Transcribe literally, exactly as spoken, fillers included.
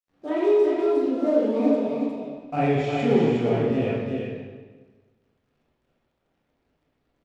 But I didn't suppose you really meant it. I assure you I did.